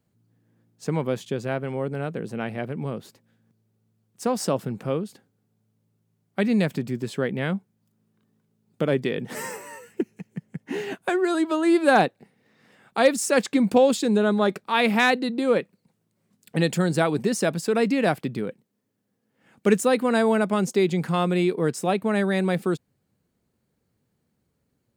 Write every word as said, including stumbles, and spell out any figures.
Some of us just have it more than others, and I have it most. It's all self-imposed. I didn't have to do this right now, but I did. I really believe that. I have such compulsion that I'm like, I had to do it. And it turns out with this episode, I did have to do it. But it's like when I went up on stage in comedy, or it's like when I ran my first